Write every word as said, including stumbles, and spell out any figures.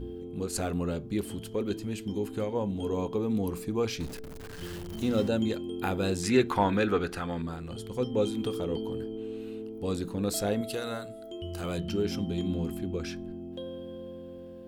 سرمربی فوتبال به تیمش میگفت که آقا مراقب مورفی باشید، این آدم یه عوضی کامل و به تمام معناست، میخواد بازی تو خراب کنه. بازیکن‌ها سعی میکردن توجهشون به این مورفی باشه.